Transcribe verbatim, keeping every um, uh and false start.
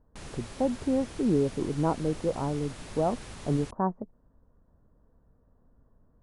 Could shed tears for you if it would not make your eyelids swell and your classic